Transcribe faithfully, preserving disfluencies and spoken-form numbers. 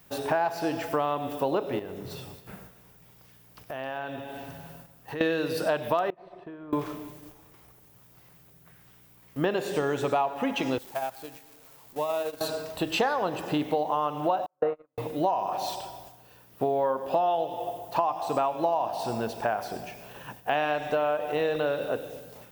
this passage from Philippians and his advice to ministers about preaching this passage was to challenge people on what they've lost. For Paul talks about loss in this passage. And uh, in a, a